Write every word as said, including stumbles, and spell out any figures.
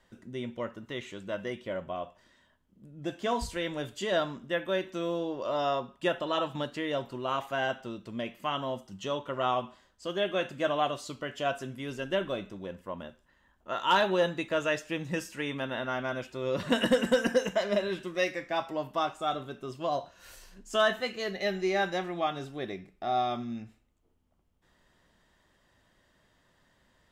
the important issues that they care about. The kill stream with Jim, they're going to uh, get a lot of material to laugh at, to, to make fun of, to joke around. So they're going to get a lot of super chats and views, and they're going to win from it. Uh, I win because I streamed his stream and, and I managed to I managed to make a couple of bucks out of it as well. So I think in, in the end, everyone is winning. Um,